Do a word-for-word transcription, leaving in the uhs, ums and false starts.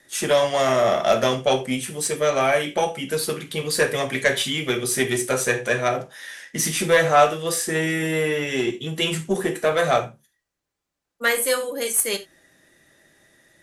tirar uma, a dar um palpite, você vai lá e palpita sobre quem você é. Tem um aplicativo, aí você vê se está certo ou errado. E se estiver errado, você entende por que que estava errado. Mas eu recebo